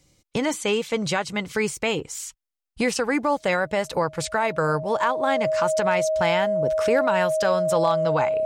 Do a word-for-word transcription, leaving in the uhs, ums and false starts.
in a safe and judgment-free space. Your Cerebral therapist or prescriber will outline a customized plan with clear milestones along the way.